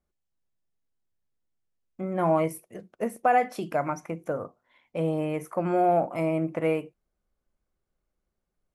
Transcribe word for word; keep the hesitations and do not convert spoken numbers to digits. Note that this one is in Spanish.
No, es, es es para chica más que todo. Eh, es como entre